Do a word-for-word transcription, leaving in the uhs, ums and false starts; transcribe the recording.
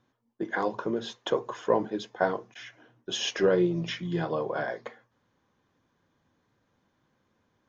The alchemist took from his pouch the strange yellow egg.